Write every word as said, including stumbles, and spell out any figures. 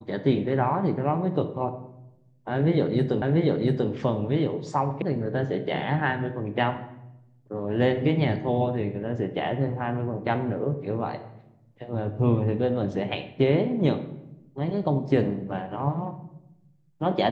trả tiền tới đó thì cái đó mới cực thôi. À, ví dụ như từng ví dụ như từng phần, ví dụ xong thì người ta sẽ trả hai mươi phần trăm, rồi lên cái nhà thô thì người ta sẽ trả thêm hai mươi phần trăm nữa, kiểu vậy. Nhưng mà thường thì bên mình sẽ hạn chế nhận mấy cái công trình mà nó nó trả